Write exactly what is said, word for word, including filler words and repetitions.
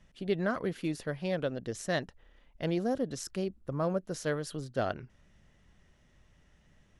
He did not refuse her hand on the descent, and he let it escape the moment the service was done.